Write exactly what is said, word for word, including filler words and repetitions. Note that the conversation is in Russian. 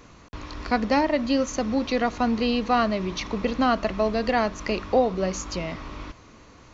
когда родился бутеров андрей иванович губернатор волгоградской области?